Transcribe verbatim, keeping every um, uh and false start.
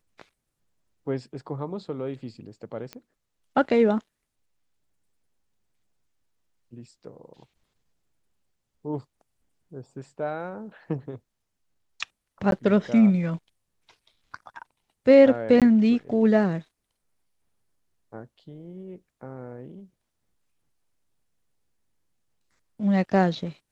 Pues escojamos solo difíciles, ¿te parece? Ok, va. Listo. Uf, este está complicado. Patrocinio. A ver, pues Perpendicular. aquí hay Una calle.